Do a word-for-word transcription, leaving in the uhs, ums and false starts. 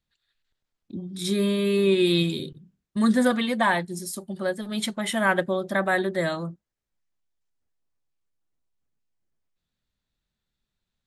de muitas habilidades. Eu sou completamente apaixonada pelo trabalho dela.